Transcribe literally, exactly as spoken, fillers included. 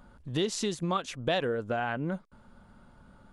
This is much better than